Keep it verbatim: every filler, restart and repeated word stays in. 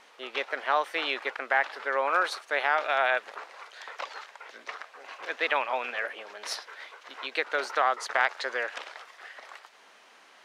You get them healthy, you get them back to their owners if they have, uh, they don't own their humans. You get those dogs back to their